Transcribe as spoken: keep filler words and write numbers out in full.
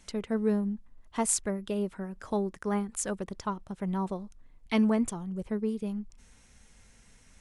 entered her room, Hesper gave her a cold glance over the top of her novel and went on with her reading.